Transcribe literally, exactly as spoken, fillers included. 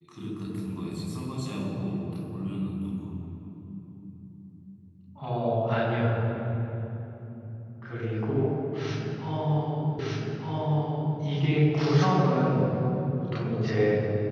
그릇 같은 거에 이제 설거지하고 딱 올려놓는 거. 어, 아니요. 그리고, 어, 어, 이게 구성은 보통 이제